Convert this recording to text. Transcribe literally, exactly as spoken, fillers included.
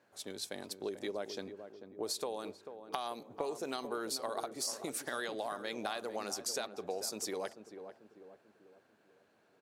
Fox News fans believe the election was stolen. Um, both the numbers are obviously very alarming. Neither one is acceptable since the election.